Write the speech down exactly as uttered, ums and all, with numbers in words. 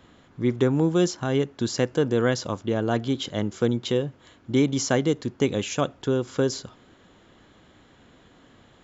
with the movers hired to settle the rest of their luggage and furniture they decided to take A short tour first